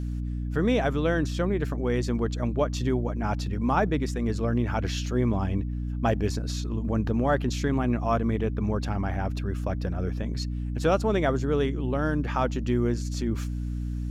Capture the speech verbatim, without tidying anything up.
For me, I've learned so many different ways in which and what to do, what not to do. My biggest thing is learning how to streamline my business. When the more I can streamline and automate it, the more time I have to reflect on other things. And so that's one thing I was really learned how to do, is to